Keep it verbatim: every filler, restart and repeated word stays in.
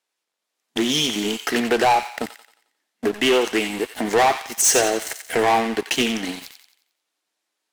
The ivy climbed up the building and wrapped itself around the chimney.